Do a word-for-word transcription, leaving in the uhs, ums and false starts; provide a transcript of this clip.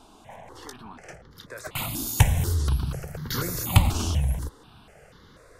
Killed one. That's it. Drink off.